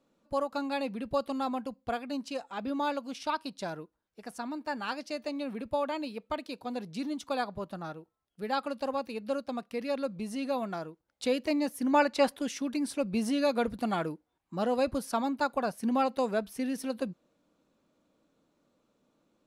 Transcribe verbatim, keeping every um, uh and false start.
పూర్వకంగానే విడిపోతున్నామంటూ ప్రకటించి అభిమానులకు షాక్ ఇచ్చారు. ఇక సమంత నాగచైతన్యం విడిపోవడాన్ని ఇప్పటికీ కొందరు జీర్ణించుకోలేకపోతున్నారు. విడాకుల తర్వాత ఇద్దరు తమ కెరియర్లో బిజీగా ఉన్నారు. చైతన్య సినిమాలు చేస్తూ షూటింగ్స్లో బిజీగా గడుపుతున్నాడు. మరోవైపు సమంత కూడా సినిమాలతో వెబ్ సిరీస్లతో